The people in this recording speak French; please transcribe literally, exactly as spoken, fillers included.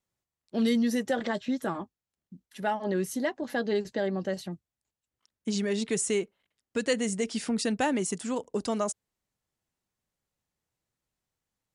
On est une newsletter gratuite, hein. Tu vois, on est aussi là pour faire de l'expérimentation. Et j'imagine que c'est peut-être des idées qui ne fonctionnent pas, mais c'est toujours autant d'inspiration.